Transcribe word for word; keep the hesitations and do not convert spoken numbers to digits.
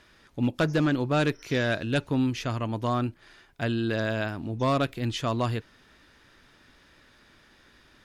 ومقدما أبارك لكم شهر رمضان المبارك إن شاء الله.